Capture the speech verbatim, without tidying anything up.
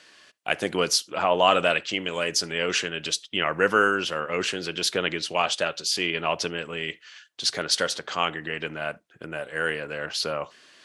I think what's how a lot of that accumulates in the ocean, it just, you know, our rivers, our oceans, it just kind of gets washed out to sea and ultimately just kind of starts to congregate in that, in that area there. So